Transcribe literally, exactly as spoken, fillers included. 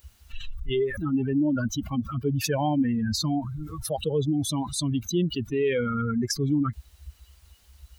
et un événement d'un type un, un peu différent, mais sans, fort heureusement sans, sans victime, qui était euh, l'explosion d'un